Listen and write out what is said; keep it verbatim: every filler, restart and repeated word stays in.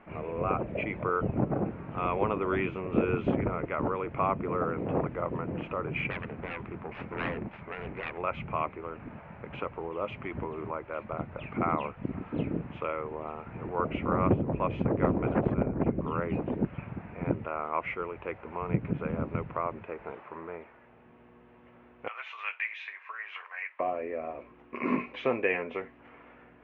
a lot cheaper. Uh, one of the reasons is, you know, it got really popular until the government started shoving it down people's throats, and it got less popular, except for with us people who like that backup power. So uh, it works for us, plus the government incentives are great, and uh, I'll surely take the money because they have no problem taking it from me. Now this is a D C freezer made by uh, Sundancer.